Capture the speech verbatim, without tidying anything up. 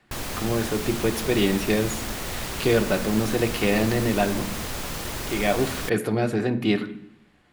Como ese tipo de experiencias que de verdad a uno se le quedan en el alma. Que diga, uff, esto me hace sentir